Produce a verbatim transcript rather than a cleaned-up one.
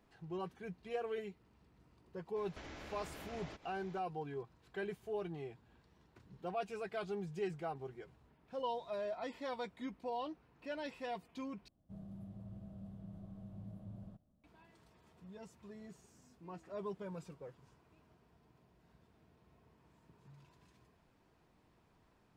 был открыт первый такой вот фастфуд эй энд дабл ю в Калифорнии. Давайте закажем здесь гамбургер. Hello, uh, I have a coupon. Can I have two? Yes, please. Must I will pay MasterCard.